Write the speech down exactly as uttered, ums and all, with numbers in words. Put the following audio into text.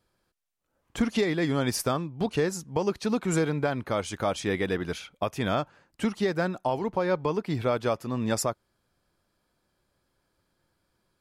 Türkiye ile Yunanistan bu kez balıkçılık üzerinden karşı karşıya gelebilir. Atina, Türkiye'den Avrupa'ya balık ihracatının yasak